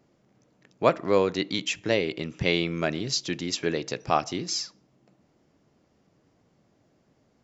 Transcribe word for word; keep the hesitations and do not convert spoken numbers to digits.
What role did each play in paying monies to these related parties?